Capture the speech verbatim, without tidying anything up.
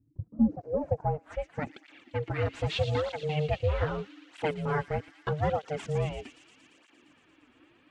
Music went secret, and perhaps I should not have named it now, said Margaret, a little dismayed.